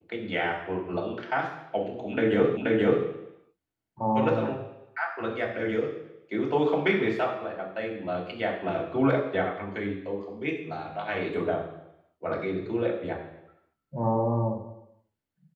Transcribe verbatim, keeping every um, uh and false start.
Cái nhạc l lẫn hát ổng cũng đều dở, cũng đều dở. Tôi nói thật luôn, Ồ. hát lẫn nhạc đều dở. Kiểu, tôi không biết vì sao lại đặt tên là cái nhạc là "Cứu lấy âm nhạc" trong khi tôi không biết là nó hay ở chỗ nào, và lại ghi là "Cứu lấy âm nhạc". Ồ.